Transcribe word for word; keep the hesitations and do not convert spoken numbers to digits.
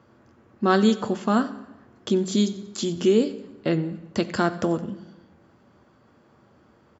Maili Kofta Kimchi Jjigae and Tekkadon